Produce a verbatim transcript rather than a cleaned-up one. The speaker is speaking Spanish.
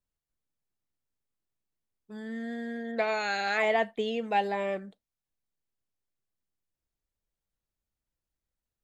Mm, no, era Timbaland.